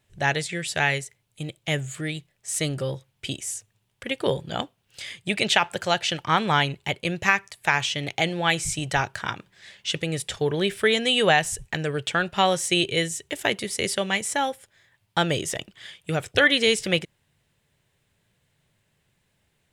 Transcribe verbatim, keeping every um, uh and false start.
that is your size in every single piece. Pretty cool, no? You can shop the collection online at impact fashion N Y C dot com. Shipping is totally free in the U S, and the return policy is, if I do say so myself, amazing. You have thirty days to make